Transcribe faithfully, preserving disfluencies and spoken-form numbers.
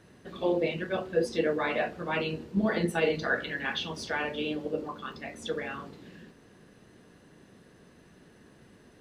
Nicole Vanderbilt posted a write-up providing more insight into our international strategy and a little bit more context around